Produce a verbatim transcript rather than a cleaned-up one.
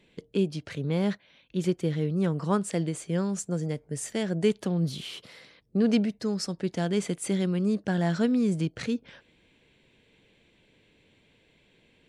et du primaire. Ils étaient réunis en grande salle des séances dans une atmosphère détendue. Nous débutons sans plus tarder cette cérémonie par la remise des prix